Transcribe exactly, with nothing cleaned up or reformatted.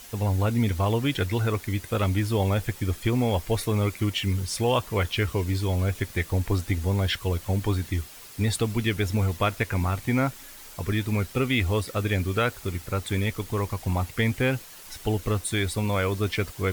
To volám Vladimír Valovič a dlhé roky vytváram vizuálne efekty do filmov a posledné roky učím Slovákov a Čechov vizuálne efekty a kompozitík v online škole Kompozitív. Dnes to bude bez môjho parťaka Martina a bude tu môj prvý host Adrian Dudák, ktorý pracuje niekoľko rokov ako matte painter, spolupracuje so mnou aj od začiatku